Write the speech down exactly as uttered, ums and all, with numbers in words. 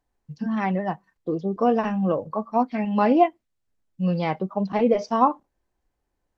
Thứ hai nữa là tụi tôi có lăn lộn có khó khăn mấy á, người nhà tôi không thấy để sót.